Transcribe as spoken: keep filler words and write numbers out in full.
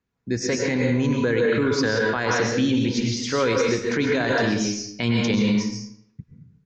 The second Minbari cruiser fires a beam which destroys the Trigati's engines.